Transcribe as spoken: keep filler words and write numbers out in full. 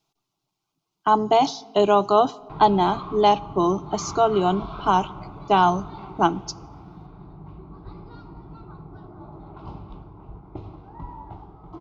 Ambell yr ogof yna Lerpwl ysgolion parc dal plant.